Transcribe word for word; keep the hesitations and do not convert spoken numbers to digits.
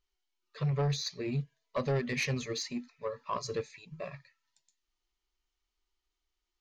Conversely, other editions received more positive feedback.